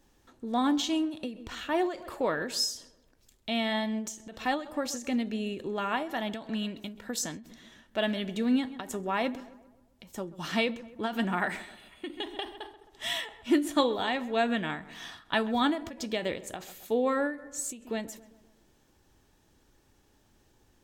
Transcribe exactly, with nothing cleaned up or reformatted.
launching a pilot course, and the pilot course is going to be live, and I don't mean in person, but I'm going to be doing it. It's a Vibe, it's a Vibe webinar. It's a live webinar. I want to put together, it's a four sequence